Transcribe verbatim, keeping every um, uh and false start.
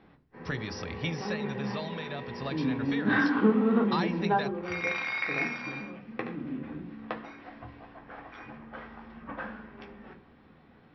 previously. He's saying that this is all made up, it's election interference. I think that...